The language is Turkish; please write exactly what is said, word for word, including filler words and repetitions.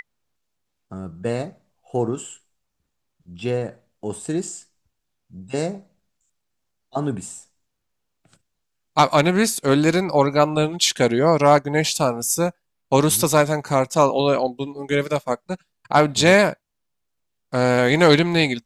B. Horus, C. Osiris, D. Anubis. Abi Anubis ölülerin organlarını çıkarıyor. Ra güneş tanrısı. Hı Horus da hı. zaten kartal. O, o- bunun görevi de farklı. Abi Hı hı. C e, yine ölümle ilgili.